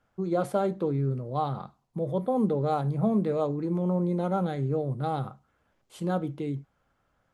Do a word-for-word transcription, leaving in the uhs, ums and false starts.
野菜というのはもうほとんどが日本では売り物にならないようなしなびてい